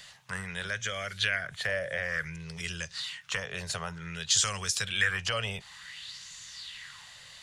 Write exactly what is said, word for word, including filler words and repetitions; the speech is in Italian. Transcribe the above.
nella Georgia c'è ehm, il c'è, insomma ci sono queste le regioni